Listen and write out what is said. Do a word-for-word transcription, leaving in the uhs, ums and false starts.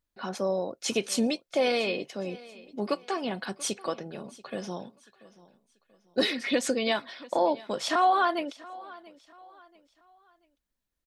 가서 되게 집 밑에 저희 목욕탕이랑 같이 있거든요. 그래서 그래서 그냥 어 뭐 샤워하는